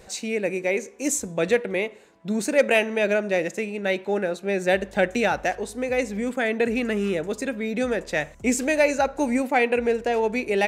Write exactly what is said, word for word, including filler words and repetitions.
अच्छी ये लगी गाइज। इस बजट में दूसरे ब्रांड में अगर हम जाए, जैसे कि नाइकोन है उसमें ज़ेड थर्टी आता है, उसमें गाइज व्यू फाइंडर ही नहीं है, वो सिर्फ वीडियो में अच्छा है। इसमें गाइज आपको व्यू फाइंडर मिलता है, वो भी